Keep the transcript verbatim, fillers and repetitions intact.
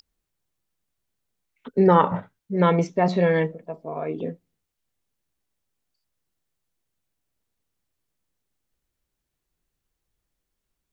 No, no, mi spiace, non è il portafoglio.